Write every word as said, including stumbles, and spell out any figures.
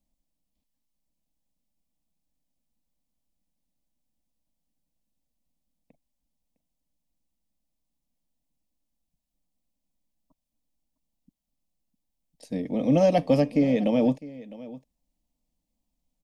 Sí, una una de las cosas que no me gusta,